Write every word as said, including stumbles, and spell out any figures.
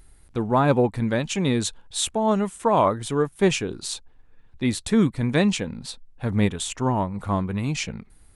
The rival convention is spawn of frogs or of fishes. These two conventions have made a strong combination.